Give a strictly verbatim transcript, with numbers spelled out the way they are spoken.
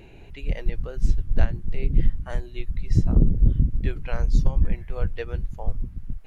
He enables Dante and Lucia to transform into a demon form.